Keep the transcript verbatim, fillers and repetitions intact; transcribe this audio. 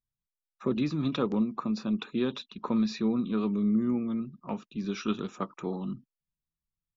Vor diesem Hintergrund konzentriert die Kommission ihre Bemühungen auf diese Schlüsselfaktoren.